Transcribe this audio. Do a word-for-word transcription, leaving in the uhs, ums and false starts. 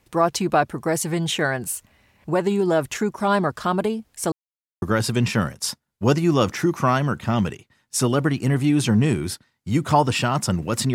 Brought to you by Progressive Insurance. Whether you love true crime or comedy, so Progressive Insurance. Whether you love true crime or comedy, celebrity interviews or news, you call the shots on what's in your